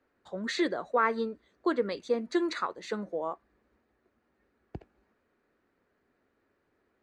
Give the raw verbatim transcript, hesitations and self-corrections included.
同事的花音，过着每天争吵的生活。